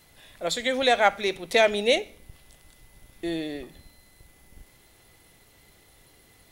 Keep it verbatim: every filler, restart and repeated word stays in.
Alors, ce que je voulais rappeler pour terminer, euh,